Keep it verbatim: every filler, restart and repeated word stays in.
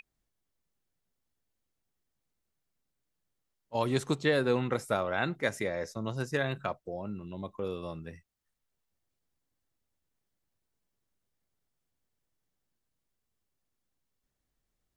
O yo escuché de un restaurante que hacía eso, no sé si era en Japón o no me acuerdo dónde.